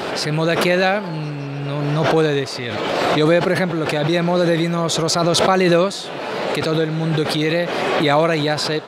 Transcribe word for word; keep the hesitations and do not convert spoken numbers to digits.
Si en moda queda, no, no puedo decir. Yo veo, por ejemplo, que había moda de vinos rosados pálidos, que todo el mundo quiere, y ahora ya se